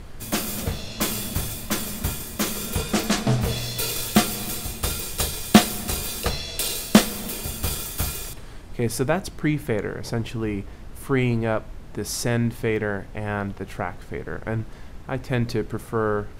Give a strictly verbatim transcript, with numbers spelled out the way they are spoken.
Okay, so that's pre-fader, essentially freeing up the send fader and the track fader. And I tend to prefer